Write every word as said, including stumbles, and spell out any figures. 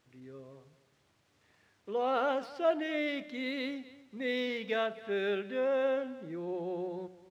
duruyor. Lassaniki niga földön jó.